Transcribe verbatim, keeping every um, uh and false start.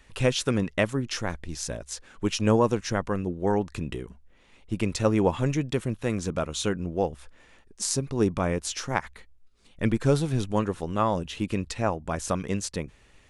Catch them in every trap he sets, which no other trapper in the world can do. He can tell you a hundred different things about a certain wolf, simply by its track. And because of his wonderful knowledge, he can tell by some instinct